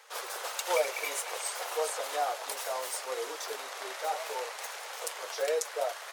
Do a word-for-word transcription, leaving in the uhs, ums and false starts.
ko je Hristos, ko sam ja, pitao svoje učenike i tako od početka